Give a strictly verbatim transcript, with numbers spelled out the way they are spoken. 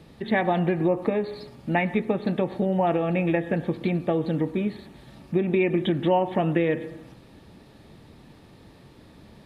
which have one hundred workers, ninety percent of whom are earning less than fifteen thousand rupees, will be able to draw from their